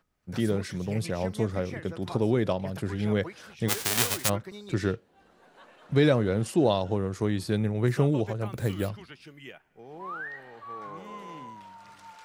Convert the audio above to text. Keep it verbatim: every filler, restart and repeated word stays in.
地的什么东西，然后做出来有一个独特的味道嘛，就是因为那个水里好像就是微量元素啊，或者说一些那种微生物好像不太一样。